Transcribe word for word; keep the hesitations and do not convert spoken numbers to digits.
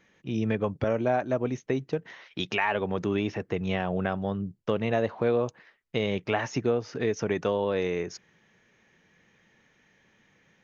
y me compraron la, la Polystation. Y claro, como tú dices, tenía una montonera de juegos eh, clásicos, eh, sobre todo eh,